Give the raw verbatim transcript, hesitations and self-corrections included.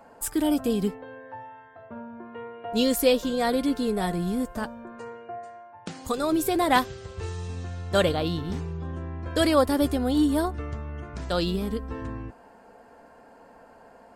作られている。乳製品アレルギーのあるユータ、このお店ならどれがいい？どれを食べてもいいよと言える。